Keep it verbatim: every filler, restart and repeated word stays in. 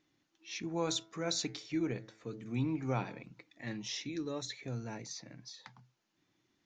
She was prosecuted for drink driving and she lost her licence.